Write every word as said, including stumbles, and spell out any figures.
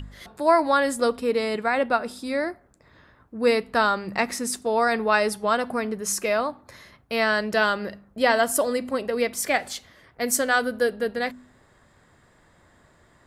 four, one is located right about here with um, x is four and y is one according to the scale. And um, yeah, that's the only point that we have to sketch. And so now the, the, the, the next